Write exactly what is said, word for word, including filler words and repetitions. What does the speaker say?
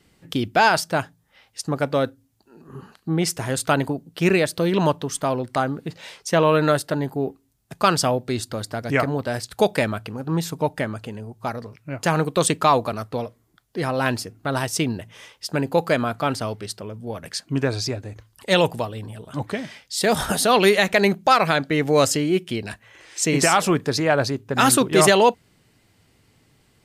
päästä. Sitten mä katsoin, että mistähän jostain niin kuin kirjastoilmoitustaululta tai siellä oli noista niin kuin kansanopistoista ja kaikkea muuta. Ja sitten Kokemäki. Mä katsoin, missä on Kokemäki niin kuin kartalla. Sehän on niin kuin tosi kaukana tuolla ihan länsi. Mä lähdin sinne. Sitten menin Kokemäen kansanopistolle vuodeksi. Mitä sä siellä teit? Elokuvalinjalla. Okei. Se, se oli ehkä niin parhaimpia vuosia ikinä. Siis, te asuitte siellä sitten? Asuttiin niin, siellä loppuun.